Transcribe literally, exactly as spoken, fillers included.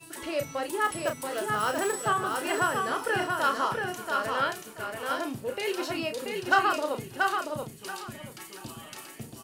पर्याप्त साधन सामग्र्यः न प्रयुक्ताः कारणात् अहं होटेल् विषये क्रुद्धः अभवम्।